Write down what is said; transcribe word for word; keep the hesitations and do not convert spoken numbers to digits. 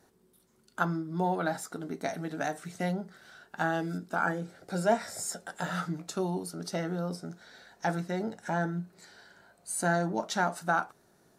I'm more or less going to be getting rid of everything um, that I possess, um, tools and materials and everything. Um, so watch out for that.